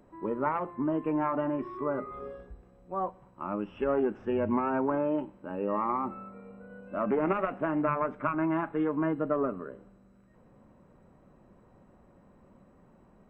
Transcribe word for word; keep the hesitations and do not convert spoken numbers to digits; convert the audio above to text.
without making out any slips. Well, I was sure you'd see it my way. There you are. There'll be another ten dollars coming after you've made the delivery.